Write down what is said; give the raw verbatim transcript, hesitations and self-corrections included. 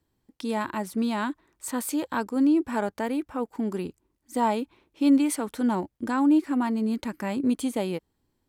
किया आजमीआ सासे आगुनि भारतारि फावखुंग्रि, जाय हिन्दी सावथुनाव गावनि खामानिनि थाखाय मिथिजायो।